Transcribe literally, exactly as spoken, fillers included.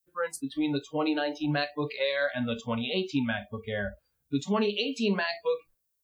difference between the twenty nineteen MacBook Air and the twenty eighteen MacBook Air. The twenty eighteen MacBook